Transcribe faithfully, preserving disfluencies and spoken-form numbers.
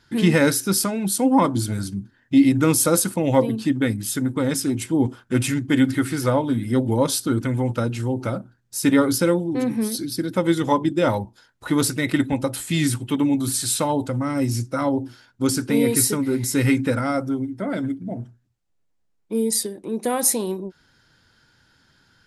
O que Uhum. resta são, são hobbies mesmo. E, e dançar, se for um hobby que, Sim. bem, você me conhece, eu, tipo, eu tive um período que eu fiz aula e eu gosto, eu tenho vontade de voltar. Seria, seria, o, Uhum. seria talvez o hobby ideal. Porque você tem aquele contato físico, todo mundo se solta mais e tal. Você tem a Isso, questão de, de ser reiterado. Então é muito bom. isso. Então, assim,